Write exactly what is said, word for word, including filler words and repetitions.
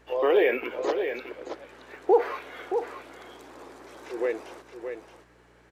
Brilliant, brilliant. Woo, woo. We win, we win.